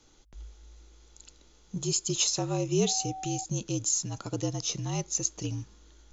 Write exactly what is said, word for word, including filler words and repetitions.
десятичасовая версия песни эдисона когда начинается стрим